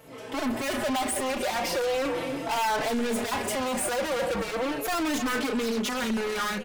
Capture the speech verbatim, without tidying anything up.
Gave birth the next week, actually, um, and was back two weeks later with the baby. Farmers market manager in New York.